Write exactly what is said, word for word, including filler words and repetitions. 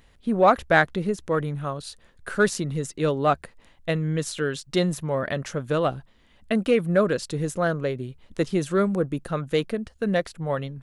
He walked back to his boarding house, cursing his ill luck and Messrs. Dinsmore and Travilla, and gave notice to his landlady that his room would become vacant the next morning.